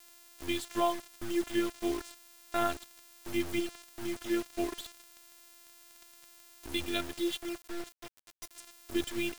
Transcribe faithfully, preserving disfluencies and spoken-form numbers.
V strong nuclear force and V weak nuclear force. The gravitational force between